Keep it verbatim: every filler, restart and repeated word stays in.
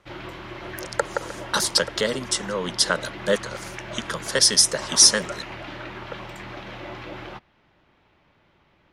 After getting to know each other better, he confesses that he sent them.